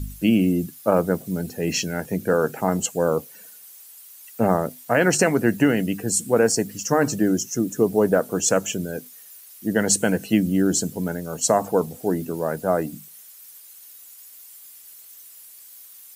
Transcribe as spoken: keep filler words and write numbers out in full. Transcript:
speed of implementation. And I think there are times where uh, I understand what they're doing, because what S A P is trying to do is to, to avoid that perception that you're going to spend a few years implementing our software before you derive value.